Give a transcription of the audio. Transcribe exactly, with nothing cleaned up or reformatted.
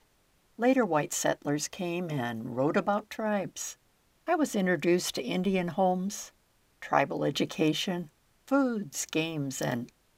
Later white settlers came and wrote about tribes. I was introduced to Indian homes, tribal education, foods, games, and